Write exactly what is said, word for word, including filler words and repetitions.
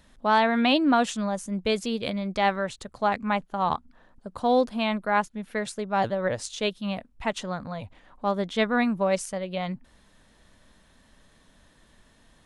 While I remained motionless and busied in endeavors to collect my thought, the cold hand grasped me fiercely by the wrist, shaking it petulantly, while the gibbering voice said again,